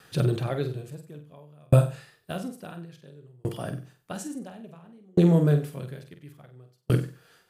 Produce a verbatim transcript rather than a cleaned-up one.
ich dann ein Tages- oder ein Festgeld brauche. Aber lass uns da an der Stelle nochmal bleiben. Was ist denn deine Wahrnehmung im Moment, Volker? Ich gebe die Frage mal zurück.